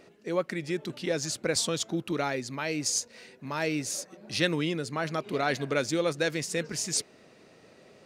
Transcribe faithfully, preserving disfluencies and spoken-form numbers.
Eu acredito que as expressões culturais mais, mais genuínas, mais naturais no Brasil, elas devem sempre se